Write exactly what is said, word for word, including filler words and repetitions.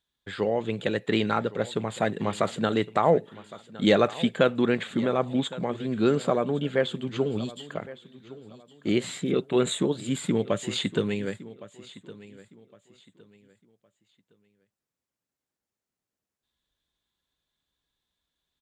jovem, que ela é treinada pra ser uma, assa- uma assassina letal, e ela fica, durante o filme, ela busca uma vingança lá no universo do John Wick, cara. Esse eu tô ansiosíssimo pra assistir também, velho.